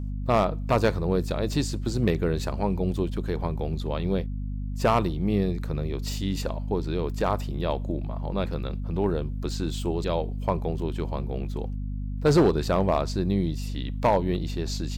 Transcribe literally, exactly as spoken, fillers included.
那大家可能会讲，哎，其实不是每个人想换工作就可以换工作啊，因为家里面可能有妻小或者有家庭要顾嘛，那可能很多人不是说要换工作就换工作。但是我的想法是，你与其抱怨一些事情，